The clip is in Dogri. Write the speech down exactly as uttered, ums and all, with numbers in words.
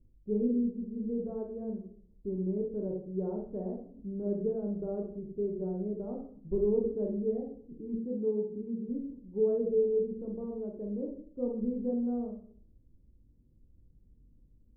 केईं निजी जिम्मेदारियां न ते में तरक्की आस्तै नजरअंदाज कीते जाने दा बरोध करियै इस नौकरी गी गोआई देने दी संभावना कन्नै कंबी जन्नां।